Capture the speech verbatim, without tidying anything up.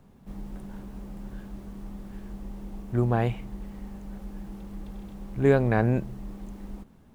รู้ไหมเรื่องนั้น